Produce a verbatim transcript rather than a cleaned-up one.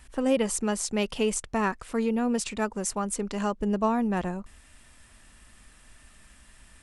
Philetus must make haste back, for you know Mister Douglas wants him to help in the barn meadow.